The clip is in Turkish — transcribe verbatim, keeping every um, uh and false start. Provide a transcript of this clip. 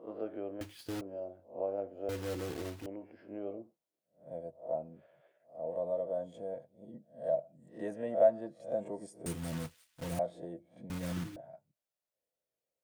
da görmek isterim yani. Bayağı güzel yerler olduğunu düşünüyorum. Evet, ben oralara bence ya, gezmeyi bence cidden çok istiyorum. Hani her şey dünyanın